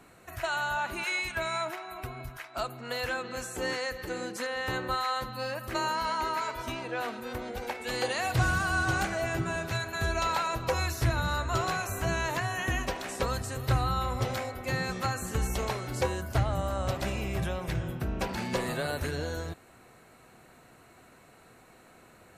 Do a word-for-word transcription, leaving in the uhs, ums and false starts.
था ही रहूं, अपने रब से तुझे मांगता ही रहूं। तेरे बारे में दिन रात शाम सहर सोचता हूँ कि बस सोचता ही रहूं। मेरा दिल